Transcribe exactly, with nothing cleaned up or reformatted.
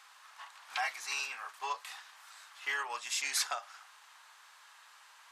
magazine or book. Here we'll just use a